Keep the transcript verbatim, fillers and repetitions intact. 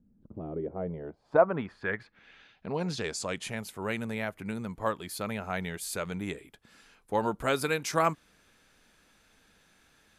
Cloudy, a high near seventy-six. And Wednesday, a slight chance for rain in the afternoon, then partly sunny, a high near seventy-eight. Former President Trump